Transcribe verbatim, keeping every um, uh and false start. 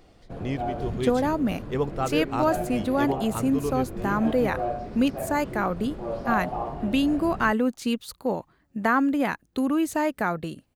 ᱡᱚᱲᱟᱣ ᱢᱮ ᱪᱮᱯᱷᱵᱚᱥᱥ ᱥᱠᱤᱡᱣᱟᱱ ᱤᱥᱤᱱ ᱥᱚᱥ ᱫᱟᱢ ᱨᱮᱭᱟᱜ ᱢᱤᱛᱥᱟᱭ ᱠᱟᱹᱣᱰᱤ ᱟᱨ ᱵᱤᱝᱜᱳ ᱟᱹᱞᱩ ᱪᱤᱯᱥ ᱠᱩ ᱫᱟᱢ ᱨᱮᱭᱟᱜ ᱛᱩᱨᱩᱭ ᱥᱟᱭ ᱠᱟᱹᱣᱰᱤ ᱾